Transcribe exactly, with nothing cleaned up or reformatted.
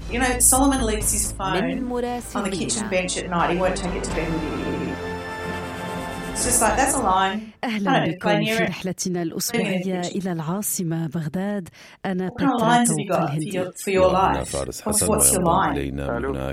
You know, Solomon leaves his phone on the kitchen bench at night. He won't take it to bed with you. It's just like, that's a line. أهلا بكم في رحلتنا الأسبوعية إلى العاصمة بغداد. أنا بترا توق الهندي. What's your line?